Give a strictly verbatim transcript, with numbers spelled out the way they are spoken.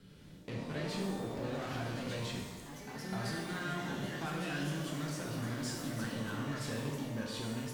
El precio puede bajar el precio. Hace un par de años unas personas imaginaron hacer inversiones